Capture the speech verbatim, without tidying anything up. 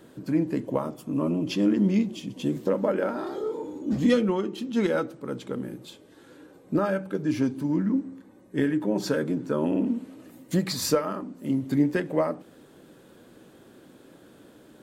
Em trinta e quatro, nós não tinha limite, tinha que trabalhar dia e noite direto praticamente. Na época de Getúlio, ele consegue, então, fixar em trinta e quatro